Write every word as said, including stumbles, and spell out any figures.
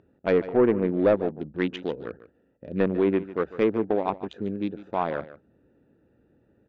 I accordingly leveled the breech loader, and then waited for a favorable opportunity to fire.